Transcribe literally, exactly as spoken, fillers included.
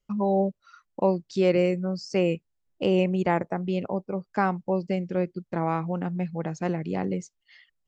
o, o quieres, no sé, eh, mirar también otros campos dentro de tu trabajo, unas mejoras salariales.